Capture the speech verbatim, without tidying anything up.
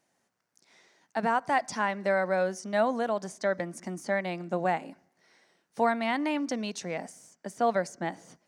About that time there arose no little disturbance concerning the way. For a man named Demetrius, a silversmith,